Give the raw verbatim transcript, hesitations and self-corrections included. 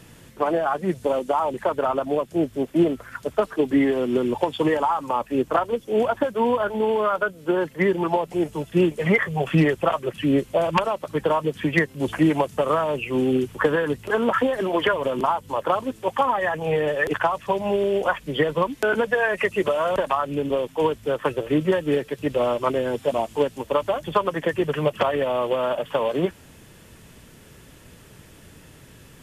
يعني عديد دعاوى لصادرة على مواطنين تونسيين اتصلوا بالقنصلية العامة في طرابلس وأفادوا أنه عدد كبير من المواطنين التونسيين اللي يخدموا في طرابلس في مناطق في طرابلس في جهة بوسليم والسراج وكذلك الأحياء المجاورة للعاصمة طرابلس وقع يعني إيقافهم واحتجازهم لدى كتيبة تابعة للقوات فجر ليبيا اللي كتيبة معناها تابعة قوات مفرطة تسمى بكتيبة المدفعية والصواريخ.